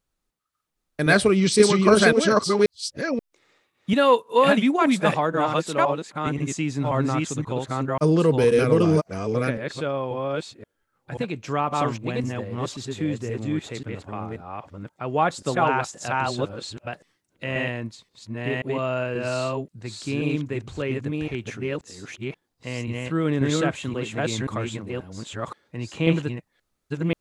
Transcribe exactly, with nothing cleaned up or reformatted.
And that's what you see with Carson Wentz. You know, well, have you watched the Hard Knocks at all? In season Hard Knocks with the Colts? A little bit. A little bit. Okay, so uh, I think it drops on Wednesday. This is Tuesday. I watched the last episode, and it was the game they played the Patriots, and he threw an interception late in the game. Carson Wentz, and he came to the